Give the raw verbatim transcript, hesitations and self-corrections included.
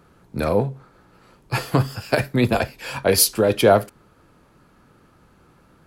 No. I mean, I, I stretch after